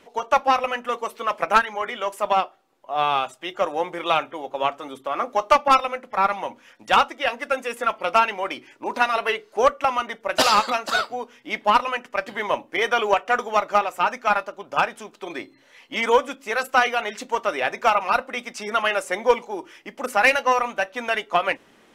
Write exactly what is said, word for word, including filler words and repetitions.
కొత్త పార్లమెంట్లోకి వస్తున్న ప్రధాని మోడీ లోక్సభ స్పీకర్ ఓం బిర్లా అంటూ ఒక వార్తను చూస్తా ఉన్నాం. కొత్త పార్లమెంట్ ప్రారంభం జాతికి అంకితం చేసిన ప్రధాని మోడీ నూట నలభై కోట్ల మంది ప్రజల ఆకాంక్షలకు ఈ పార్లమెంట్ ప్రతిబింబం. పేదలు అట్టడుగు వర్గాల సాధికారతకు దారి చూపుతుంది. ఈ రోజు చిరస్థాయిగా నిలిచిపోతుంది. అధికార మార్పిడికి చిహ్నమైన సెంగోల్కు ఇప్పుడు సరైన గౌరవం దక్కిందని కామెంట్.